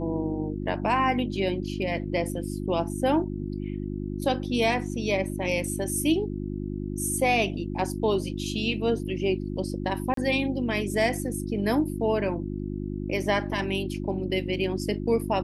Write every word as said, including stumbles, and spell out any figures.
no trabalho diante dessa situação. Só que essa e essa, essa sim, segue as positivas do jeito que você está fazendo, mas essas que não foram exatamente como deveriam ser, por favor,